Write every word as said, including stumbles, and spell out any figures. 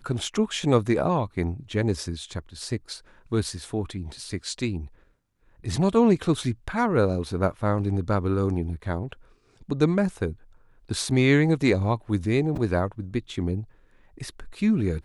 Construction of the ark in Genesis chapter six, verses fourteen to sixteen, is not only closely parallel to that found in the Babylonian account, but the method, the smearing of the ark within and without with bitumen, is peculiar